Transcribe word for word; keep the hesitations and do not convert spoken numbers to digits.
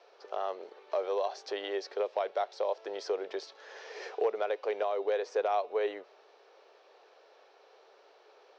um, over the last two years because I played back so often. You sort of just automatically know where to set up, where you